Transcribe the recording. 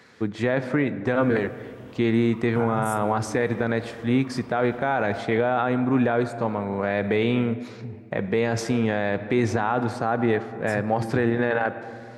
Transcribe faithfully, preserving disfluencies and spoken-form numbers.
o Jeffrey Dahmer, que ele teve uma, uma série da Netflix e tal, e cara, chega a embrulhar o estômago. É bem, é bem assim, é pesado, sabe? É- é, mostra ele, né, na-